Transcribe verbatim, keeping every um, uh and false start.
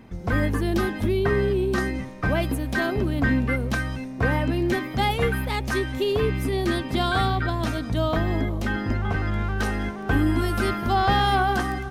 Lives in a dream, waits at the window, wearing the face that she keeps in a jar by the door.